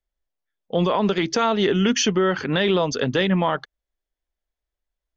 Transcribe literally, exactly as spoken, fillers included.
Onder andere Italië, Luxemburg, Nederland en Denemarken